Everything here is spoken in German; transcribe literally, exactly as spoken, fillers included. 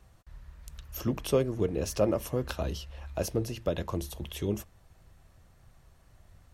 Flugzeuge wurden erst dann erfolgreich, als man sich bei der Konstruktion